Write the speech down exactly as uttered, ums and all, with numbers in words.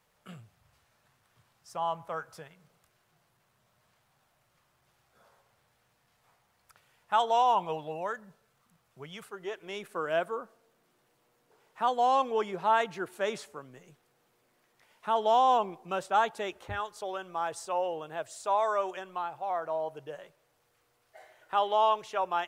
Psalm thirteen. How long, O Lord, will you forget me forever? How long will you hide your face from me? How long must I take counsel in my soul and have sorrow in my heart all the day? How long shall my